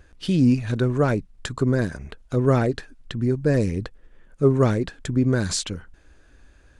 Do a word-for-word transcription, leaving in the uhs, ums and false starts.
He had a right to command, a right to be obeyed, a right to be master.